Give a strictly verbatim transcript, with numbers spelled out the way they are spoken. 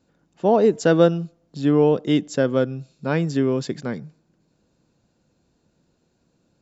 four eight seven zero eight seven nine zero six nine